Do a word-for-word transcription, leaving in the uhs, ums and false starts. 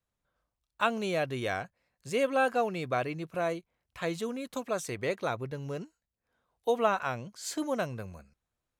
आंनि आदैया जेब्ला गावनि बारिनिफ्राय थाइजौनि थफ्लासे बेग लाबोदोंमोन, अब्ला आं सोमोनांदोंमोन।